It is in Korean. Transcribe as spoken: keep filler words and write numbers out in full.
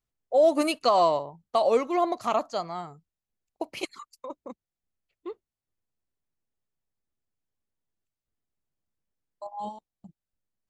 어, 그니까. 나 얼굴 한번 갈았잖아. 코피 나고. 어,